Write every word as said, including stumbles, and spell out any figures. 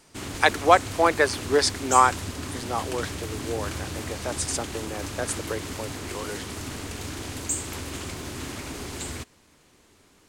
At what point does risk not is not worth the reward? I guess that's something that that's the breaking point of the orders.